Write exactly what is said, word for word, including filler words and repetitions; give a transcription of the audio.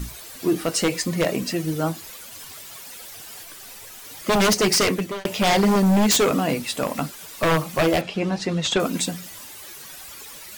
ud fra teksten her indtil videre. Det næste eksempel, det er kærligheden misunder ikke, står der. Og hvor jeg kender til misundelse,